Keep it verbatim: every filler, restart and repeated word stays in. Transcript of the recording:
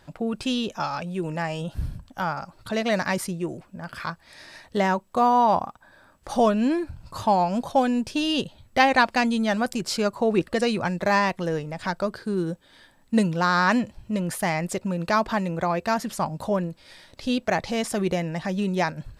ผู้ที่ออยู่ในเขาเรียกอะไรนะ ไอ ซี ยู นะคะแล้วก็ผลของคนที่ได้รับการยืนยันว่าติดเชื้อโควิดก็จะอยู่อันแรกเลยนะคะก็คือหนึ่งล้านหนึ่งแสนเจ็ดหมื่นเก้าพันหนึ่งร้อยเก้าสิบสองคนที่ประเทศสวีเดนนะคะยืนยัน